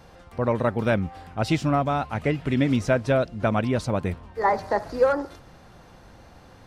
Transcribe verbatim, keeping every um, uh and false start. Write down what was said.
Però el recordem, així sonava aquell primer missatge de Maria Sabater. La estació